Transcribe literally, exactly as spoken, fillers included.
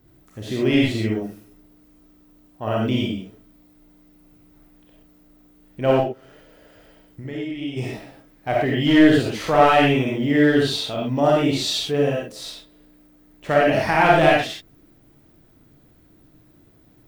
And she leaves you on a knee. You know, maybe after years of trying and years of money spent trying to have that